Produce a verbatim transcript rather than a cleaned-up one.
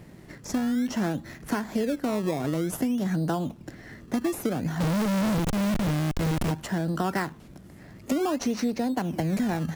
商場發起呢個和你聲嘅行動，大批市民響應合唱歌㗎。警務處處長鄧炳強